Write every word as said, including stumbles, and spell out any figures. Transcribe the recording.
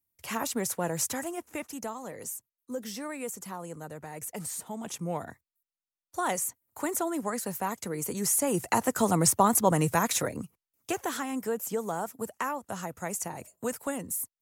Cashmere sweater starting at fifty dollars. Luxurious Italian leather bags, and so much more. Plus, Quince only works with factories that use safe, ethical, and responsible manufacturing. Get the high-end goods you'll love without the high price tag with Quince.